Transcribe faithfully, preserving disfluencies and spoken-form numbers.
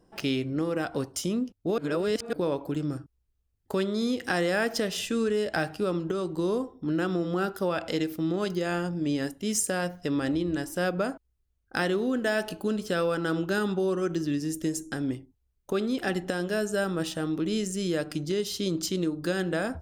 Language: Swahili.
ke Nora Oting wote kwa wakulima. Konyi aliacha shule akiwa mdogo mnamo mwaka wa elfu moja mia tisa themanini na saba. Aliunda kikundi cha wanamgambo Lord's Resistance Army. Konyi alitangaza mashambulizi ya kijeshi nchini Uganda